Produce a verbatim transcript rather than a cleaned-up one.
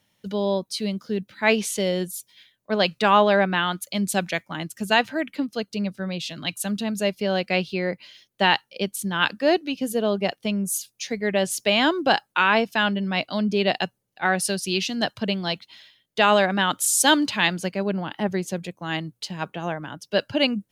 to include prices or like dollar amounts in subject lines? Because I've heard conflicting information. Like sometimes I feel like I hear that it's not good because it'll get things triggered as spam. But I found in my own data at our association that putting like dollar amounts sometimes, like I wouldn't want every subject line to have dollar amounts, but putting